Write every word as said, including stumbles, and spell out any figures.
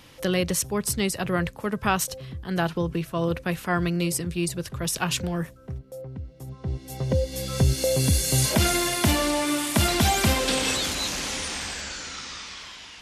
The latest sports news at around quarter past, and that will be followed by farming news and views with Chris Ashmore.